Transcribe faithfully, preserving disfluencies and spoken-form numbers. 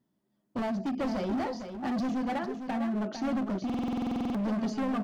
Les dites eines ens ajudaran tant en l'acció educativa com en la presentació